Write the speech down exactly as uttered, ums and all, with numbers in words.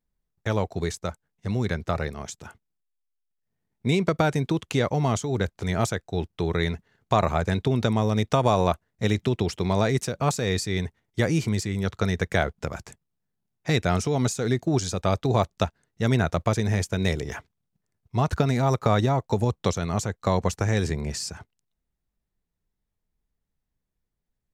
elokuvista ja muiden tarinoista. Niinpä päätin tutkia omaa suhdettani asekulttuuriin parhaiten tuntemallani tavalla, eli tutustumalla itse aseisiin ja ihmisiin, jotka niitä käyttävät. Heitä on Suomessa yli kuusisataatuhatta ja minä tapasin heistä neljä. Matkani alkaa Jaakko Vottosen asekaupasta Helsingissä.